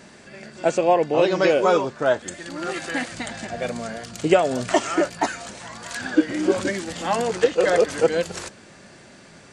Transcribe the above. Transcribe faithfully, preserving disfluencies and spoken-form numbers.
That's a lot of blood. I think I make blood with crackers. I got them right. You got one. Oh, but these crackers are good.